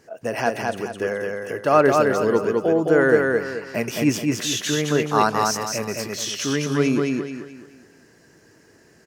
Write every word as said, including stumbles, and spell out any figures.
that happens with their, their daughters that are a little bit older, and he's, he's extremely honest, and it's extremely